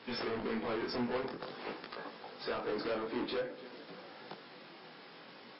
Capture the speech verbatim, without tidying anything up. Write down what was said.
Just being, being played at some point. See how things go in the future.